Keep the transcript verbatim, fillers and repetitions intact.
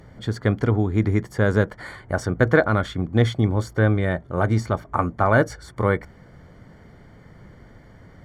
českém trhu hit hit tečka cé zet. Já jsem Petr a naším dnešním hostem je Ladislav Antalec z projektu